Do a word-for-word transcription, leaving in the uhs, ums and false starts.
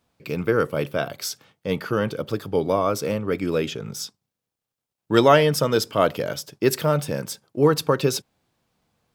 and verified facts, and current applicable laws and regulations. Reliance on this podcast, its contents, or its participants